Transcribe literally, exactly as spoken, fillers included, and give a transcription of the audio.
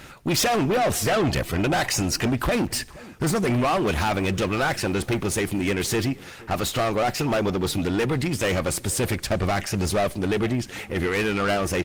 We sound, we all sound different, and accents can be quaint. There's nothing wrong with having a Dublin accent. As people say from the inner city, have a stronger accent. My mother was from the Liberties. They have a specific type of accent as well from the Liberties. If you're in and around, say,